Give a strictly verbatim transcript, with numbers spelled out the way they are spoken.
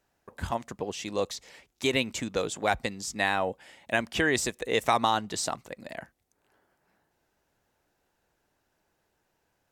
comfortable she looks getting to those weapons now. And I'm curious if if I'm on to something there.